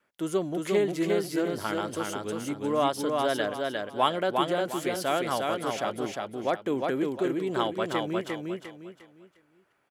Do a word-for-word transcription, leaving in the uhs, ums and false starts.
तुजो मुखेल जिनस जर घाणाचो सुगंधी गुळो आसत जाल्यार, वांगडा तुज्या फेंसाळ न्हावपाचो शाबू वा टवटवीत करपी न्हावपाचें मीठ.